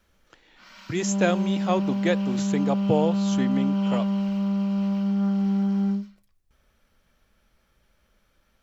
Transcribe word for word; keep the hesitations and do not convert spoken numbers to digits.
Please tell me how to get to Singapore Swimming Club.